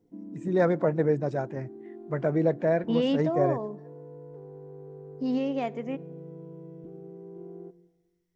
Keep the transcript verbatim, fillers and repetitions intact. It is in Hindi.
इसीलिए हमें पढ़ने भेजना चाहते हैं, बट अभी लगता है वो सही तो, कह रहे हैं। ये कहते थे